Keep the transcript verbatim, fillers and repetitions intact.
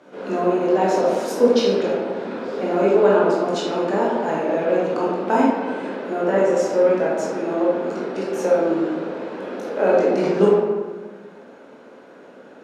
you know, in the lives of school children. You know, even when I was much younger, I, I read The Concubine. You know, that is a story that, you know, depicts um, uh, the, the low